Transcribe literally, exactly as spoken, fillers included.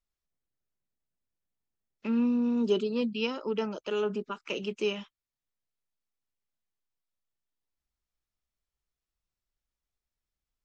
Hmm, jadinya dia udah nggak terlalu dipakai gitu ya.